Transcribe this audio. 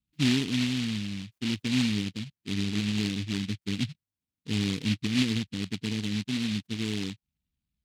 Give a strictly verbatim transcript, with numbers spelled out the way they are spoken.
Sí, una solución inmediata, es la que la mayoría de los estudiantes quieren. Eh, entiendo esa parte, pero realmente no hay mucho que